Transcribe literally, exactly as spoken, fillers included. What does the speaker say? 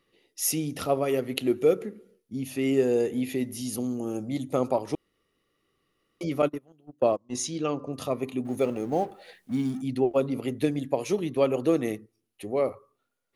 S'il travaille avec le peuple, il fait, euh, il fait disons, euh, mille pains par jour, il va les vendre ou pas. Mais s'il a un contrat avec le gouvernement, il, il doit livrer deux mille par jour, il doit leur donner. Tu vois?